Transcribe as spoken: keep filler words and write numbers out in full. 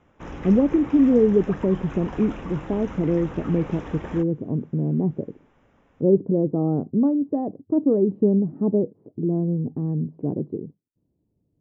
And we're continuing with the focus on each of the five pillars that make up the Career to Entrepreneur method. Those pillars are mindset, preparation, habits, learning, and strategy.